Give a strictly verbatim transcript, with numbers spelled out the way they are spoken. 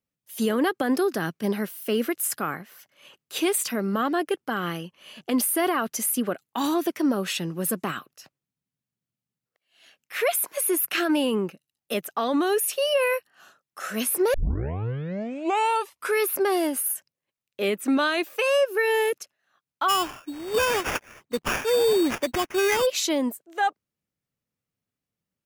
Fiona bundled up in her favorite scarf, kissed her mama goodbye, and set out to see what all the commotion was about. Christmas is coming! It's almost here! Christmas? Love Christmas! It's my favorite! Oh, yes! The trees, the decorations, the